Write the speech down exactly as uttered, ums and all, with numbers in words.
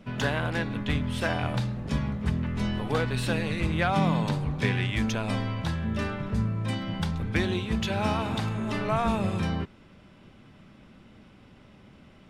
Down in the deep south, where they say, y'all, Billy, you talk, Billy, you talk, Lord.